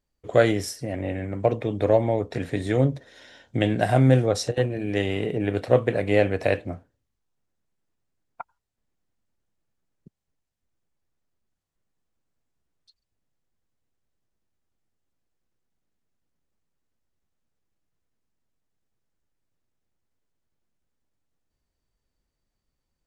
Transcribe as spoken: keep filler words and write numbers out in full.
كويس، يعني لأن برضو الدراما والتلفزيون من أهم الوسائل اللي اللي بتربي الأجيال بتاعتنا.